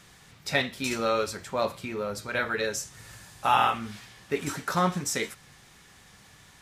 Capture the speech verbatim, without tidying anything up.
ten kilos or twelve kilos, whatever it is, um, that you could compensate for.